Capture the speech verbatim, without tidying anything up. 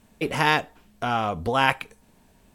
hat, uh, black